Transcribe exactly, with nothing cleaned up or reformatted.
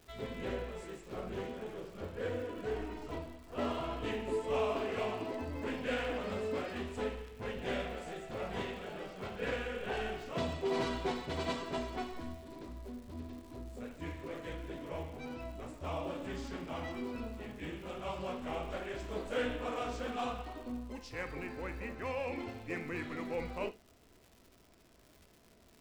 Учебный бой ведем, и мы в любом толпе.